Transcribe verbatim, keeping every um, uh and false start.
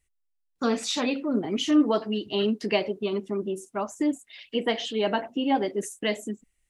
So as Shariful mentioned, what we aim to get at the end from this process is actually a bacteria that expresses